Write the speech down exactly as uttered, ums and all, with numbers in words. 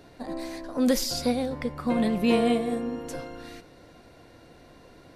Un deseo que con el viento